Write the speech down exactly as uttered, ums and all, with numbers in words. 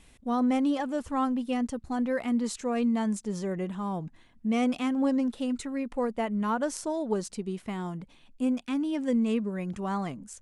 While many of the throng began to plunder and destroy Nun's deserted home, men and women came to report that not a soul was to be found in any of the neighboring dwellings.